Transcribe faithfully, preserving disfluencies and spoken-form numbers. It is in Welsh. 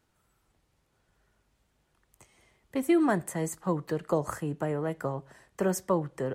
Beth yw mantais powdr golchi biolegol dros bowdr